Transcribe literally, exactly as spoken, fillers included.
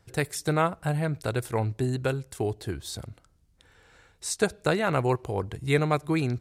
Texterna är hämtade från Bibel tvåtusen. Stötta gärna vår podd genom att gå in